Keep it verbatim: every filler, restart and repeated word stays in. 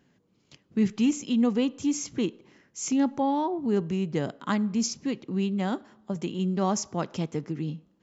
with this innovative split Singapore will be the undisputed winner of the indoor sport category